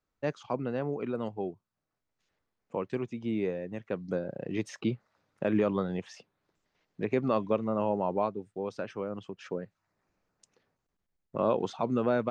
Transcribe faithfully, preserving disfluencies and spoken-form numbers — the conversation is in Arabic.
هناك صحابنا ناموا الا انا وهو. فقلت له تيجي نركب جيت سكي. قال لي يلا انا نفسي. ركبنا اجرنا انا وهو مع بعض، وهو ساق شويه وانا صوت شويه. اه واصحابنا بقى